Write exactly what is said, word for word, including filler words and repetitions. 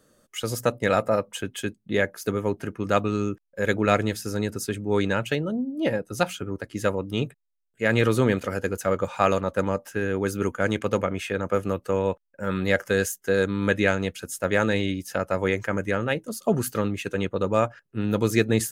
przez ostatnie lata, czy, czy jak zdobywał triple-double regularnie w sezonie, to coś było inaczej? No nie, to zawsze był taki zawodnik. Ja nie rozumiem trochę tego całego halo na temat Westbrooka, nie podoba mi się na pewno to, jak to jest medialnie przedstawiane i cała ta wojenka medialna i to z obu stron mi się to nie podoba, no bo z jednej strony